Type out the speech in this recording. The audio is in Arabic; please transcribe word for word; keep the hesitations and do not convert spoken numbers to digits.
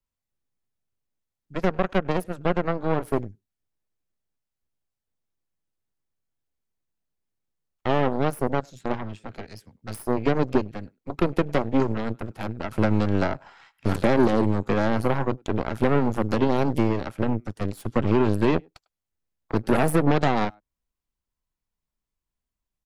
بيتر باركر باسم سبايدر مان جوه الفيلم. اه الممثل نفسه صراحة مش فاكر اسمه، بس جامد جدا. ممكن تبدأ بيهم لو انت بتحب افلام ال- الخيال العلمي وكده. انا صراحة كنت ب- افلامي المفضلين عندي الافلام بتاعت السوبر هيروز ديت. كنت بحس بمتعة.